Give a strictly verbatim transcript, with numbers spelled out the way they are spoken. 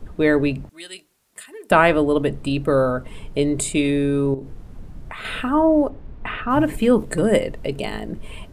where we really kind of dive a little bit deeper into how how to feel good again.